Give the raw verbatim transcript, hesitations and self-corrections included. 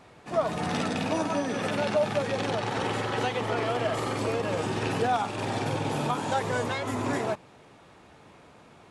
Bro, it's like a Toyota. Yeah. Like a ninety-three.